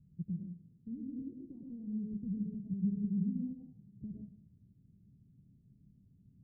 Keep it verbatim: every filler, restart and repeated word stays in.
Ini sesuatu yang bisa jadi juga.